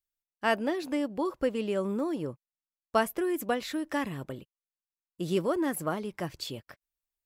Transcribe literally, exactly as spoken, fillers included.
Однажды Бог повелел Ною построить большой корабль. Его назвали Ковчег.